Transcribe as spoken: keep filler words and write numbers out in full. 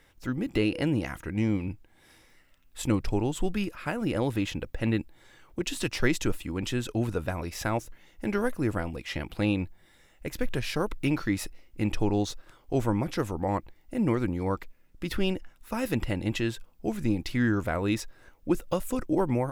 through midday and the afternoon. Snow totals will be highly elevation dependent, with just a trace to a few inches over the valley south and directly around Lake Champlain. Expect a sharp increase in totals over much of Vermont and northern New York, between five and ten inches over the interior valleys, with a foot or more